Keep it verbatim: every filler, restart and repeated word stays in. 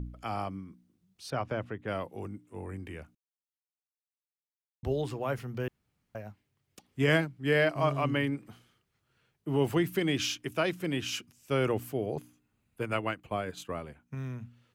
um, South Africa or or India? Balls away from beating Australia. Yeah, yeah. Mm. I, I mean, well, if we finish, if they finish third or fourth, then they won't play Australia. Mm.